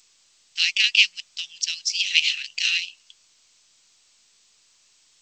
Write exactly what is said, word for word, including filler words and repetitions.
大家嘅活動就只係行街